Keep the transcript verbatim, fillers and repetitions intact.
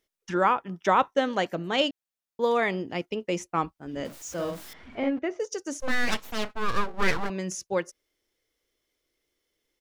drop drop them like a mic floor, and I think they stomped on it. So, and this is just a small example of what women's sports